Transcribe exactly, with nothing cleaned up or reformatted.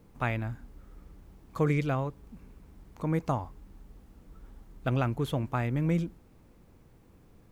ไปนะเขารีดแล้วก็ไม่ตอบหลังๆกูส่งไปแม่งไม่